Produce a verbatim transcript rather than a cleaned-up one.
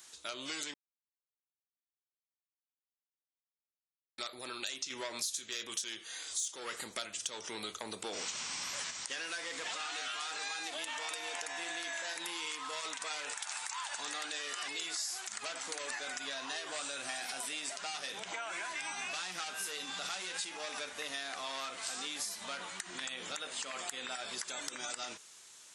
uh, losing like one hundred eighty runs to be able to score a competitive total on the on the board. Canada के कप्तान इरफान रबानी की bowling में तब्दीली, पहली ball पर उन्होंने अनीस भट्ट को आउट कर दिया। नए बॉलर हैं अजीज ताहिर, बाएं हाथ से इंतहाई अच्छी बॉल करते हैं और अनीस भट्ट ने गलत शॉट खेला जिसका मैदान